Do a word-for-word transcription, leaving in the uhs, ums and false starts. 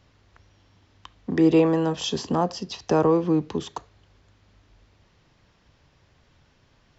беременна в шестнадцать второй выпуск